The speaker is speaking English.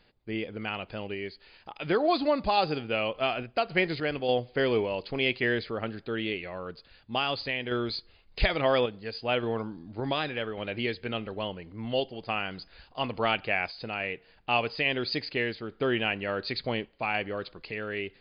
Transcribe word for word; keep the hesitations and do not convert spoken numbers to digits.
the the amount of penalties. Uh, there was one positive, though. Uh, I thought the Panthers ran the ball fairly well. twenty-eight carries for one hundred thirty-eight yards. Miles Sanders, Kevin Harlan just let everyone, reminded everyone that he has been underwhelming multiple times on the broadcast tonight. Uh, but Sanders, six carries for thirty-nine yards, six point five yards per carry.